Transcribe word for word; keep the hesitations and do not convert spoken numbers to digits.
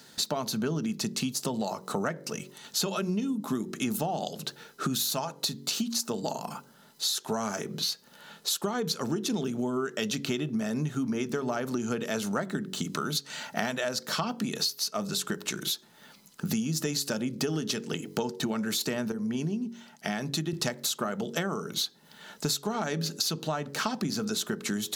responsibility to teach the law correctly. So a new group evolved who sought to teach the law, scribes. Scribes originally were educated men who made their livelihood as record keepers and as copyists of the scriptures. These they studied diligently, both to understand their meaning and to detect scribal errors. The scribes supplied copies of the scriptures